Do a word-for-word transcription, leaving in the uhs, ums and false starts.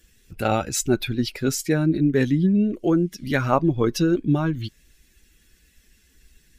Da ist natürlich Christian in Berlin und wir haben heute mal wieder